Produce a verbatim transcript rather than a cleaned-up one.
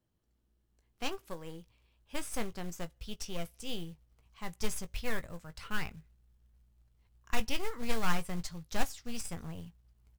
Thankfully, his symptoms of P T S D have disappeared over time. I didn't realize until just recently